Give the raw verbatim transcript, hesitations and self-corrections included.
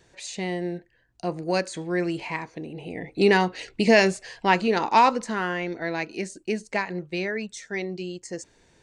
of what's really happening here, you know, because like, you know, all the time, or like it's it's gotten very trendy to